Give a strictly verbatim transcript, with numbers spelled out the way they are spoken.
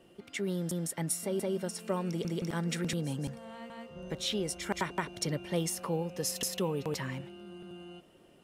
dreams and save us from the, the, the undreaming. But she is tra trapped in a place called the Storytime.